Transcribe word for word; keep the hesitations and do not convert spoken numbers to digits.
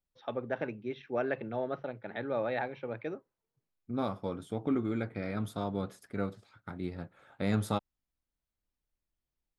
اصحابك دخل الجيش وقال لك ان هو مثلا كان حلو او اي حاجه شبه كده؟ لا خالص، هو كله بيقول لك هي ايام صعبه وتفتكرها وتضحك عليها. ايام صعبه.